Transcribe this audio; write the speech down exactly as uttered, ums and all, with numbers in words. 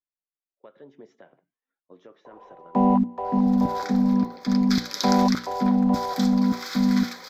Quatre anys més tard, als Jocs d'Amsterdam.